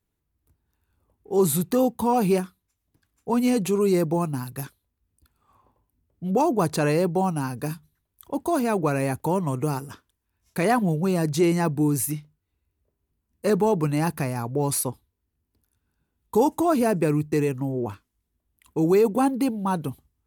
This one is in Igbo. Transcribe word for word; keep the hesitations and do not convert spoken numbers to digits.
O zute oke ọhịa, onye jụrụ ya ebe ọ na-aga. Mgbe ọ gwachara ya ebe ọ na-aga, oke ọhịa gwara ya ka ọ nọdụ ala ka ya nwe onwe ya jee ya bụ ozi ebe ọ bụ na ya ka ya agba ọsọ. Ka oke ọhịa bịarutere n'ụwa, o wee gwa ndị mmadụ